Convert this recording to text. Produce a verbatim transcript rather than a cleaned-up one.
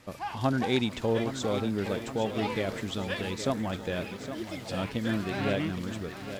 one hundred eighty total, so I think there's like twelve recaptures on the day, something like that. Uh, I can't remember the exact numbers, but